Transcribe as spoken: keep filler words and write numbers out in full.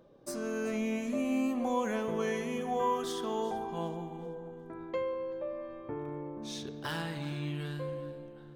此意蓦然为我守候，是爱